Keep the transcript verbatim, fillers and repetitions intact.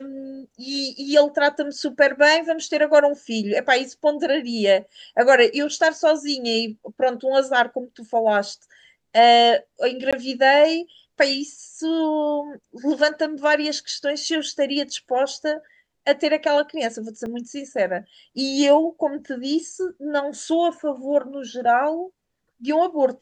Um, e, e ele trata-me super bem, vamos ter agora um filho. Epá, isso ponderaria. Agora, eu estar sozinha e pronto, um azar, como tu falaste, uh, engravidei, epá, isso levanta-me várias questões se eu estaria disposta a ter aquela criança, vou-te ser muito sincera. E eu, como te disse, não sou a favor, no geral, de um aborto.